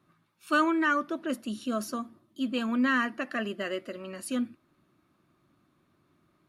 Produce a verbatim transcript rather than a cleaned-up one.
Fue un auto prestigioso y de una alta calidad de terminación.